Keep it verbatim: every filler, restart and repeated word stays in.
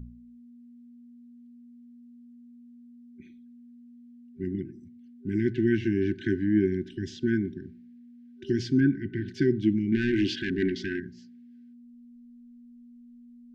Mais voilà. Mais là, tu vois, j'ai prévu euh, trois semaines, quoi. Trois semaines à partir du moment où je serai à Buenos Aires.